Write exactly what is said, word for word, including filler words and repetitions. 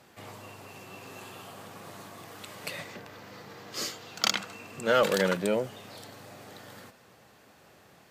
Okay. Now what we're going to do